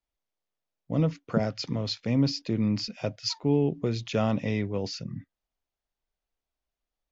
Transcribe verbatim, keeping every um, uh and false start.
One of Pratt's most famous students at the school was John A. Wilson.